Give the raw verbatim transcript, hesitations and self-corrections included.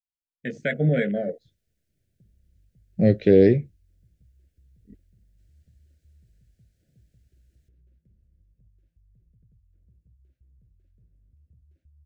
Está como de mouse. Ok.